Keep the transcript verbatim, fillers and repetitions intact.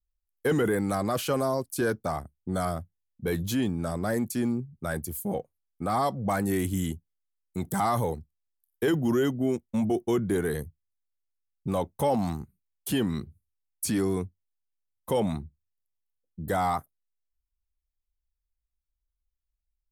Emere na National Theatre na Beijing na nineteen ninety-four. N'agbanyeghị nke ahụ, egwuregwu mbụ o dere "No-Come Kim Till Come" ga